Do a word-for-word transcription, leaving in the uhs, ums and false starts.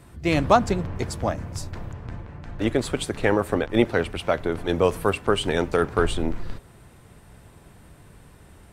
Dan Bunting explains. You can switch the camera from any player's perspective in both first person and third person.